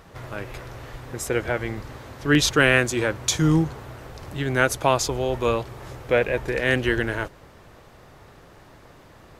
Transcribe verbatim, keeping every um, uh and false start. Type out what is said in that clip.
Like, instead of having three strands, you have two. Even that's possible, but, but at the end you're going to have